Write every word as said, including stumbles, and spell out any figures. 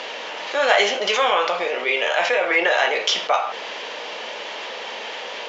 No, like it's different from talking to Raynerd. I feel like Raynerd I need to keep up.